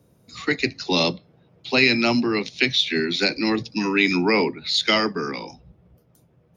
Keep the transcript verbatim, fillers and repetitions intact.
Cricket Club play a number of fixtures at North Marina Road, Scarborough.